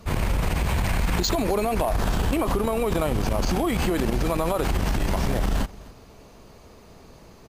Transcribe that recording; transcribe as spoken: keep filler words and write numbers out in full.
でしかもこれなんか今車動いてないんですが、すごい勢いで水が流れてきていますね。